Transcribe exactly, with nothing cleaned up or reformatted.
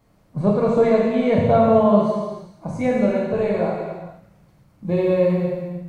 Nosotros hoy aquí estamos haciendo la entrega de